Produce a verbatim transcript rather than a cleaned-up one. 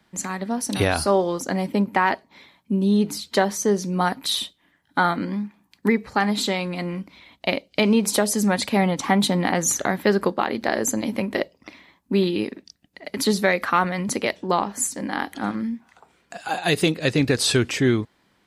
inside of us and yeah. our souls. And I think that needs just as much um, replenishing, and it, it needs just as much care and attention as our physical body does. And I think that we, it's just very common to get lost in that. Um, I think, I think that's so true.